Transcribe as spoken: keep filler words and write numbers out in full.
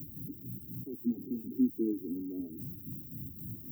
personal fan pieces and um,